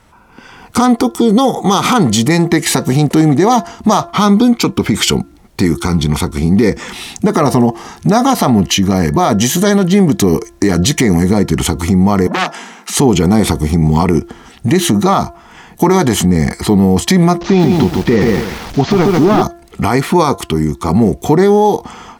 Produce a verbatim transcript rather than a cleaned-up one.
監督の、まあ、反自伝的作品という意味では、まあ、半分ちょっとフィクションっていう感じの作品で、だからその、長さも違えば、実在の人物や事件を描いている作品もあれば、そうじゃない作品もある。ですが、これはですね、その、スティーブ・マックイーンにとって、おそらくは、ライフワークというか、もうこれを